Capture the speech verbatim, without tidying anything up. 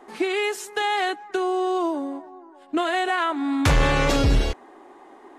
Dijiste tú, no era amor.